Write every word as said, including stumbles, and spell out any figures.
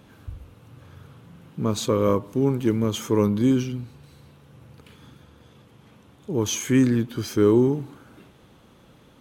μας αγαπούν και μας φροντίζουν ως φίλοι του Θεού